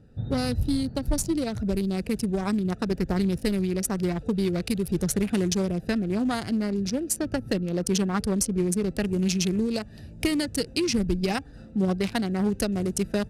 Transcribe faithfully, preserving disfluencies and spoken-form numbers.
وفي تفاصيل أخبارنا، كاتب عام نقابة التعليم الثانوي الأسعد اليعقوبي يؤكد في تصريح للجوهرة اليوم أن الجلسة الثانية التي جمعته أمس بوزير التربية نجي جلول كانت إيجابية، موضحا أنه تم الاتفاق